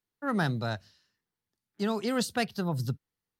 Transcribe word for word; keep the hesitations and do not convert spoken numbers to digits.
remember, you know, irrespective of the